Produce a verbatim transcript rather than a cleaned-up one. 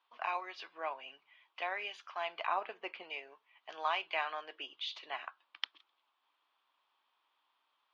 hours of rowing, Darius climbed out of the canoe and lied down on the beach to nap.